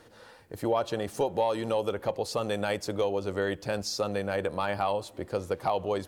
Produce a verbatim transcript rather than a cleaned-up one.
If you watch any football, you know that a couple Sunday nights ago was a very tense Sunday night at my house because the Cowboys